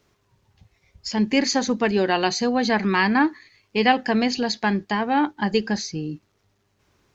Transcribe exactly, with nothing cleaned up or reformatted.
Sentir-se superior a la seua germana era el que més l'espentava, a dir que sí.